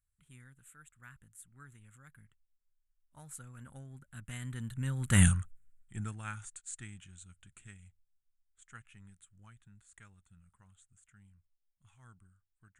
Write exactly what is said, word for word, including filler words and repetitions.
Here, the first rapids worthy of record. Also an old, abandoned mill dam, in the last stages of decay, stretching its whitened skeleton across the stream, a harbor for